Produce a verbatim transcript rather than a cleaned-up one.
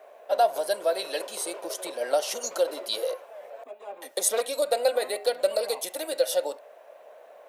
ज्यादा वजन वाली लड़की से कुश्ती लड़ना शुरू कर देती है। इस लड़की को दंगल में देखकर दंगल के जितने भी दर्शक होते